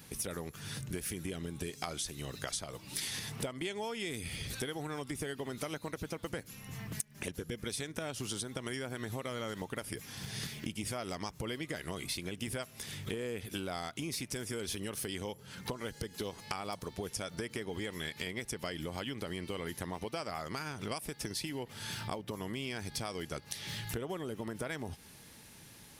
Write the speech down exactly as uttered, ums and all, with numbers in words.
extraron definitivamente al señor Casado. También hoy eh, tenemos una noticia que comentarles con respecto al P P. El P P presenta sus sesenta medidas de mejora de la democracia y quizás la más polémica, y no, y sin él quizá, es la insistencia del señor Feijóo con respecto a la propuesta de que gobierne en este país los ayuntamientos de la lista más votada. Además, lo hace extensivo a autonomías, Estado y tal. Pero bueno, le comentaremos